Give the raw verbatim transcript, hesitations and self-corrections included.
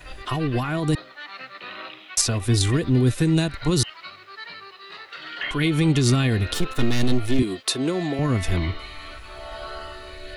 How wild itself is written within that bosom. Craving desire to keep the man in view, to know more of him.